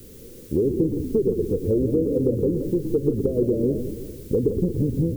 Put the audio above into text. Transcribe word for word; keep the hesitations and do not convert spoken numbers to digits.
We'll consider the proposal and the basis of the guidelines when the P P P